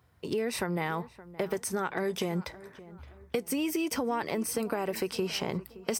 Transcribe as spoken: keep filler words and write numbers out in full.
years from now, if it's not urgent. It's easy to want instant gratification,